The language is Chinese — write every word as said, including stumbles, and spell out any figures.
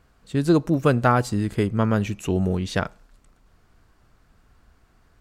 其实这个部分大家其实可以慢慢去琢磨一下。